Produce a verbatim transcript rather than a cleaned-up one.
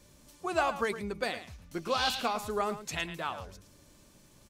Without breaking the bank, the glass costs around ten dollars.